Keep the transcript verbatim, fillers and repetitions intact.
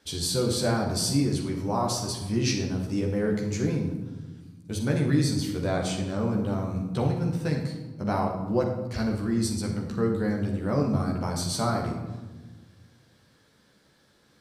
which is so sad to see as we've lost this vision of the American dream. There's many reasons for that, you know, and um, don't even think about what kind of reasons have been programmed in your own mind by society.